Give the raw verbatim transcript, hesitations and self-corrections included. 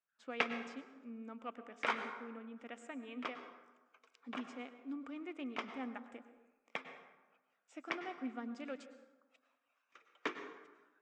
suoi amici, non proprio persone di cui non gli interessa niente, dice: non prendete niente, andate. Secondo me qui il Vangelo ci...